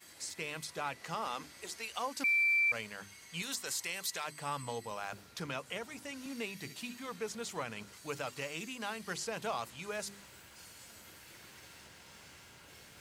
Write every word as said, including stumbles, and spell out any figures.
Stamps dot com is the ultimate trainer. Use the Stamps dot com mobile app to mail everything you need to keep your business running with up to eighty-nine percent off U S